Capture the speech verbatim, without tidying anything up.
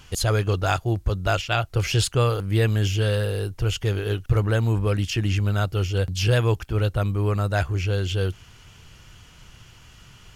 całego dachu, poddasza. To wszystko wiemy, że troszkę problemów, bo liczyliśmy na to, że drzewo, które tam było na dachu, że, że